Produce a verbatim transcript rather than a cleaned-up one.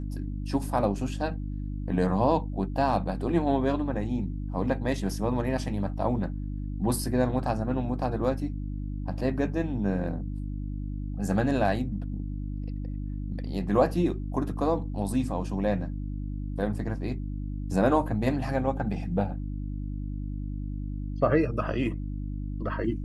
تشوف على وشوشها الارهاق والتعب. هتقولي هما بياخدوا ملايين، هقول لك ماشي، بس بياخدوا ملايين عشان يمتعونا. بص كده المتعه زمان والمتعه دلوقتي، هتلاقي بجد ان زمان اللعيب، يعني دلوقتي كرة القدم وظيفة أو شغلانة. فاهم الفكرة في إيه؟ زمان هو كان بيعمل حاجة اللي هو كان بيحبها. صحيح، ده حقيقي، ده حقيقي.